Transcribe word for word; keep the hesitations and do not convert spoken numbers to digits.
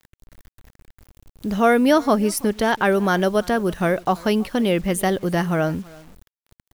ধৰ্মীয় সহিষ্ণুতা আৰু মানৱতাবোধৰ অসংখ্য নিৰ্ভেজাল উদাহৰণ